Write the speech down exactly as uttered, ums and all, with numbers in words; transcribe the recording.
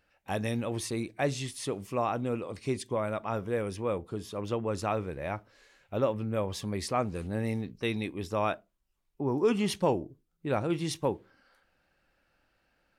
And then obviously, as you sort of like, I knew a lot of kids growing up over there as well, because I was always over there. A lot of them knew I was from East London. And then, then it was like, well, who do you support? You know, who do you support?